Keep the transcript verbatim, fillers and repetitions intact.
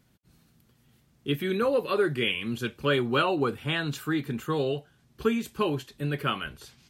If you know of other games that play well with hands-free control, please post in the comments.